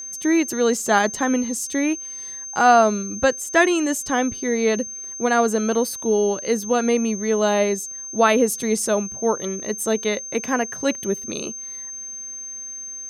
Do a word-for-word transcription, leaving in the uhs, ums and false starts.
It's a really sad time in history. Um, but studying this time period when I was in middle school is what made me realize why history is so important. It's like it, it kind of clicked with me.